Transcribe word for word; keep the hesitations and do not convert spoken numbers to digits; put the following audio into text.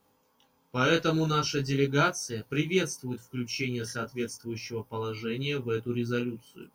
Поэтому наша делегация приветствует включение соответствующего положения в эту резолюцию.